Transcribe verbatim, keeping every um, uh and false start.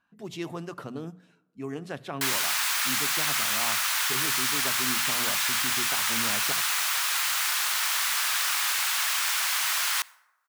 不结婚的可能有人在张罗了，你的家长啊，谁谁谁都在给你张罗，十七岁大姑娘要嫁